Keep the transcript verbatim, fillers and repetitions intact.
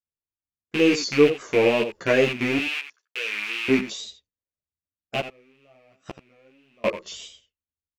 Please look for K B Beach at Halal Lodge.